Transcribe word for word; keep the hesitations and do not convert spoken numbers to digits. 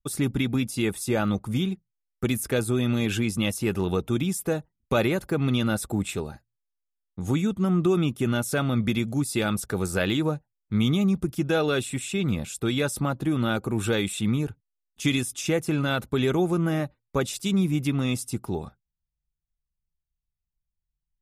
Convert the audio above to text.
После прибытия в Сианук-Виль предсказуемая жизнь оседлого туриста порядком мне наскучила. В уютном домике на самом берегу Сиамского залива меня не покидало ощущение, что я смотрю на окружающий мир через тщательно отполированное, почти невидимое стекло.